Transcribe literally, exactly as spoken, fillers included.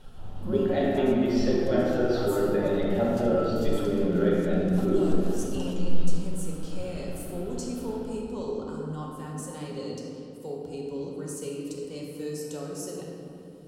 Creating these sequences where the encounters between Rick and Groot. Those in intensive care, forty-four people are not vaccinated. Four people received their first dose of